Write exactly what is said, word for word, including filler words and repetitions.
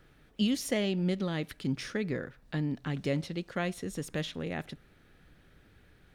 You say midlife can trigger an identity crisis, especially after